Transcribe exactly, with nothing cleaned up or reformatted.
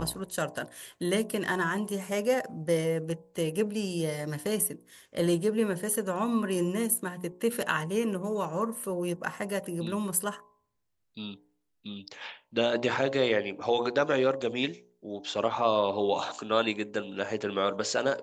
مشروط شرطا. لكن انا عندي حاجه ب- بتجيب لي مفاسد. اللي يجيب لي مفاسد عمر الناس ما هتتفق عليه ان هو عرف ويبقى حاجه تجيب مم. لهم مصلحه. مم. مم. ده دي حاجة، يعني هو ده معيار جميل، وبصراحة هو أقنعني جدا من ناحية المعيار. بس أنا